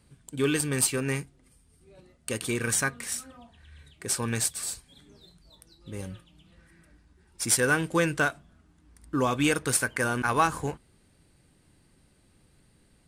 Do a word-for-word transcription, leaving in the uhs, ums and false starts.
yo les mencioné que aquí hay resaques, que son estos. Vean, si se dan cuenta, lo abierto está quedando abajo